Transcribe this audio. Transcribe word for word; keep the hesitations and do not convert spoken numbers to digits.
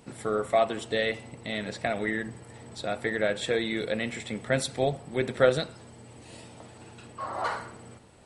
for Father's Day, and it's kind of weird. So I figured I'd show you an interesting principle with the present.